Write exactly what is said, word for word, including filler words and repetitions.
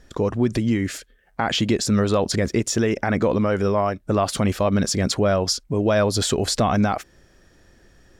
squad with the youth actually gets them results against Italy, and it got them over the line the last twenty-five minutes against Wales, where Wales are sort of starting that